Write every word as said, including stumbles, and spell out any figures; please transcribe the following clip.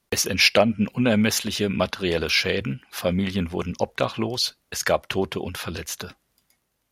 Es entstanden unermessliche materielle Schäden, Familien wurden obdachlos, es gab Tote und Verletzte.